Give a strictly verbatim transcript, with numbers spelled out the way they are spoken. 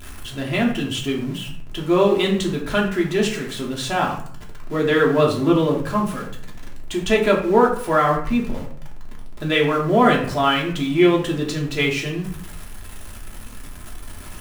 to the Hampton students to go into the country districts of the South, where there was little of comfort, to take up work for our people, and they were more inclined to yield to the temptation